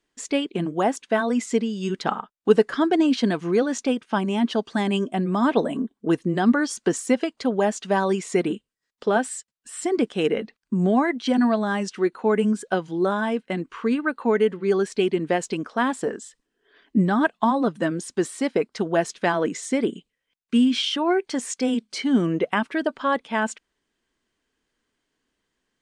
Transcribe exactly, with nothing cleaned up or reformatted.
estate in West Valley City, Utah, with a combination of real estate financial planning and modeling with numbers specific to West Valley City, plus syndicated, more generalized recordings of live and pre-recorded real estate investing classes, not all of them specific to West Valley City. Be sure to stay tuned after the podcast